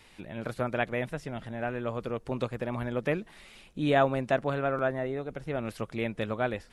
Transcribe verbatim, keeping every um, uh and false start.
en el restaurante La Creencia, sino en general en los otros puntos que tenemos en el hotel, y aumentar pues el valor añadido que perciban nuestros clientes locales.